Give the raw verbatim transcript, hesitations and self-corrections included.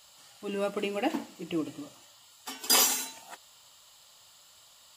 ഉലുവാപ്പൊടിയും കൂടെ ഇട്ട് കൊടുക്കുക.